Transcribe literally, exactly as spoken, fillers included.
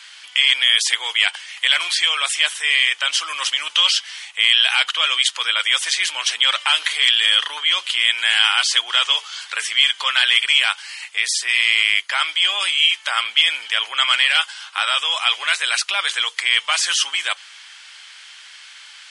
en eh, Segovia. El anuncio lo hacía hace tan solo unos minutos el actual obispo de la diócesis, Monseñor Ángel eh, Rubio, quien eh, ha asegurado recibir con alegría ese cambio y también, de alguna manera, ha dado algunas de las claves de lo que va a ser su vida